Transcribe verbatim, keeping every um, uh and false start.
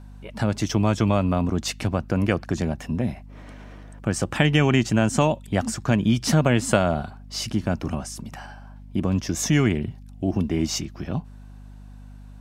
다 같이 조마조마한 마음으로 지켜봤던 게 엊그제 같은데 벌써 팔 개월이 지나서 약속한 이 차 발사 시기가 돌아왔습니다. 이번 주 수요일 오후 네 시고요.